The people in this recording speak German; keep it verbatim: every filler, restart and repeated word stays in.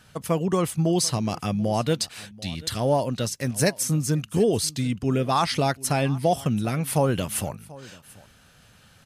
Opfer Rudolf Mooshammer ermordet. Die Trauer und das Entsetzen sind groß. Die Boulevardschlagzeilen wochenlang voll davon.